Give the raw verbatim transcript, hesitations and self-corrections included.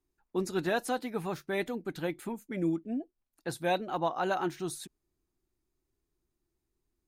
Unsere derzeitige Verspätung beträgt fünf Minuten, es werden aber alle Anschlusszüge